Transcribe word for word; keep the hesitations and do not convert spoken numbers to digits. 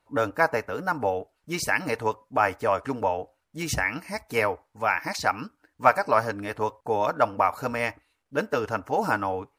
đờn ca tài tử Nam Bộ, di sản nghệ thuật bài chòi Trung Bộ, di sản hát chèo và hát sẩm và các loại hình nghệ thuật của đồng bào Khmer đến từ thành phố Hà Nội